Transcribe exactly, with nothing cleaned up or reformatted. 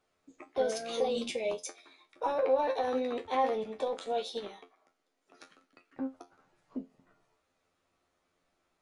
Let's play trade. Uh, right, um, Evan, dog's right here.